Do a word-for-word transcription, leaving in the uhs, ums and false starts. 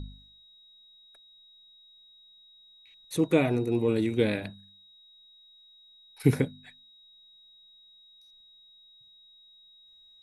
Suka nonton bola juga.